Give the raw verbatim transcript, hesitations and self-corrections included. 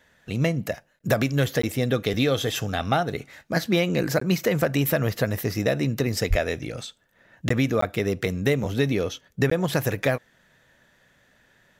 alimenta. David no está diciendo que Dios es una madre. Más bien, el salmista enfatiza nuestra necesidad intrínseca de Dios. Debido a que dependemos de Dios, debemos acercarnos